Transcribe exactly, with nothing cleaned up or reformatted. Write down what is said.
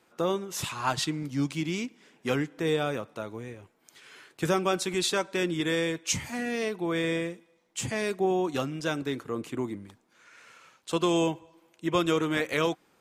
사십육 일이 열대야였다고 해요. 기상 관측이 시작된 이래 최고의 최고 연장된 그런 기록입니다. 저도 이번 여름에 에어컨